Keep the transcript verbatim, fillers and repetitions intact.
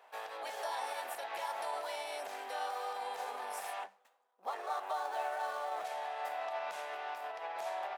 One more for the road.